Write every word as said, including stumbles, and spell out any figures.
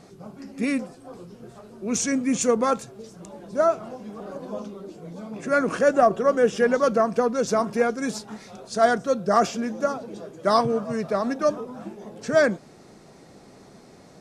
תיד უსინდისობად და ჩვენ ვხედავთ რომ ეს შეიძლება დამთავრდეს ამ თეატრის საერთოდ დაშლით და დაღუპვით. ამიტომ ჩვენ